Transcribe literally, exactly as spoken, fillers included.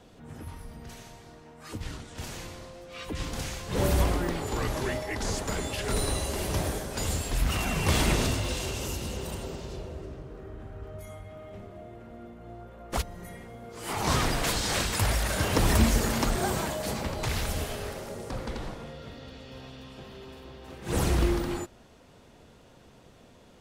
Time for a great expansion.